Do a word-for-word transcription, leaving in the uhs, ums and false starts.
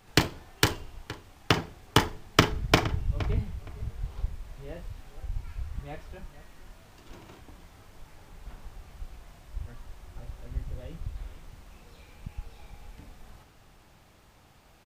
Okay. Yes. Next. I, I need to write.